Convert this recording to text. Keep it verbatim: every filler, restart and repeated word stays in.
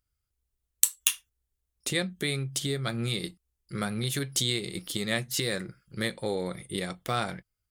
Tyen piny tye ma ngic ma ngico tye i kine acel me o i apar.